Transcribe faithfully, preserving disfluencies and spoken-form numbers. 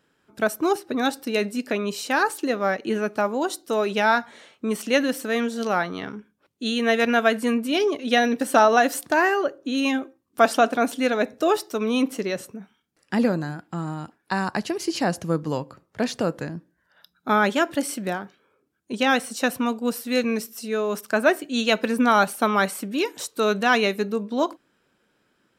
Проснулась, поняла, что я дико несчастлива из-за того, что я не следую своим желаниям. И, наверное, в один день я написала лайфстайл и пошла транслировать то, что мне интересно. Алена, а, а о чем сейчас твой блог? Про что ты? А, я про себя. Я сейчас могу с уверенностью сказать, и я призналась сама себе, что да, я веду блог.